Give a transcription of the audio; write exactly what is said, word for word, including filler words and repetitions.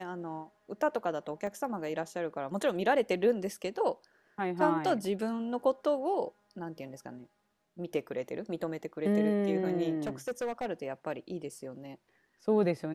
あの歌とかだとお客様がいらっしゃるからもちろん見られてるんですけど、はいちゃんはい。と自分のことをなんていうんですかね、見てくれてる認めてくうれてるっていう風に直ん。接分かるとやっぱりいいですよね。そうですよ